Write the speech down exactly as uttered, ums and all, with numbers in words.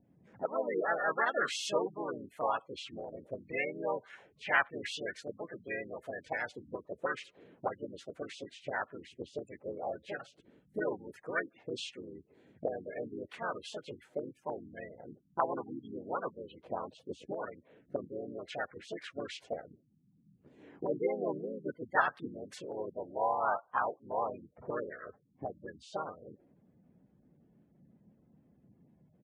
A really a, a rather sobering thought this morning from Daniel chapter six, the book of Daniel, fantastic book. The first, my goodness, the first six chapters specifically are just filled with great history and, and the account of such a faithful man. I want to read you one of those accounts this morning from Daniel chapter six, verse ten. When Daniel knew that the document or the law outlined prayer had been signed,